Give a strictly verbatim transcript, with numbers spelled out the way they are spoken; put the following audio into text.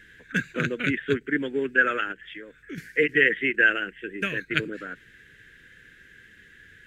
quando ho visto il primo gol della Lazio. E eh, sì, della Lazio, si no. senti come parla.